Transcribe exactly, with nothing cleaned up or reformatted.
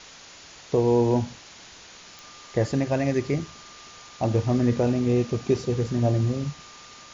तो कैसे निकालेंगे देखिए, अगर हम निकालेंगे तो किस तरीके से निकालेंगे,